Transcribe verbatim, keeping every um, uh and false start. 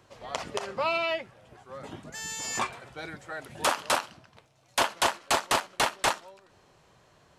Stand by. That's right. It's better than trying to push it up.